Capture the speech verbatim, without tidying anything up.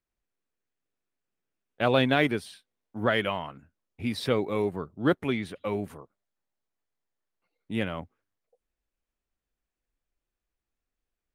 L A Knight is right on. He's so over. Ripley's over. You know.